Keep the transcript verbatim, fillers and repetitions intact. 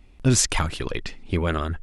"Let us calculate," he went on.